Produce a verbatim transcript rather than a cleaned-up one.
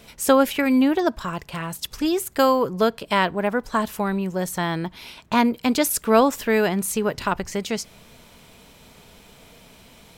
So if you're new to the podcast, please go look at whatever platform you listen and, and just scroll through and see what topics interest you.